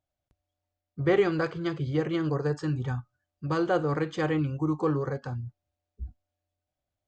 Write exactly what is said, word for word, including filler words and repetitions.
Bere hondakinak hilerrian gordetzen dira, Balda dorretxearen inguruko lurretan.